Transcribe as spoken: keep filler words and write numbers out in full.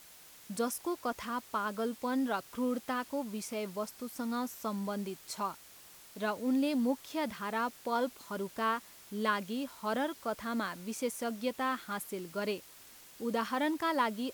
जसको कथा पागलपन र क्रूरताको विषयवस्तुसँग सम्बन्धित छ र उनले मुख्यधारा पल्पहरूका लागि हरर कथामा विशेषज्ञता हासिल गरे, उदाहरणका लागि